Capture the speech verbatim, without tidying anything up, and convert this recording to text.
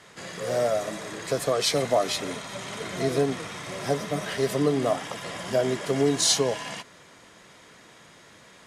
ثلاثة وعشرين أربعة وعشرين. إذن هذا راح يضمن لنا يعني تموين السوق.